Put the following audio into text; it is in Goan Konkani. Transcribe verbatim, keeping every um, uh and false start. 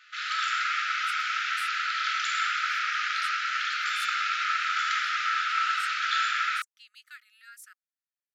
स्किमी काडिल्ल्यो आसात.